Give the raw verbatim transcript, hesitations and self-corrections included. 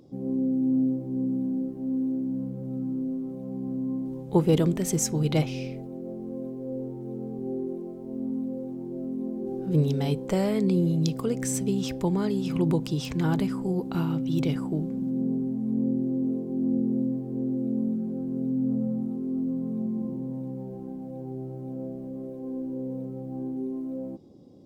Uvědomte si svůj dech. Vnímejte nyní několik svých pomalých hlubokých nádechů a výdechů.